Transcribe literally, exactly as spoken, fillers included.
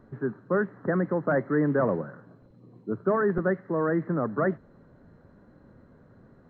It's its first chemical factory in Delaware. The stories of exploration are bright.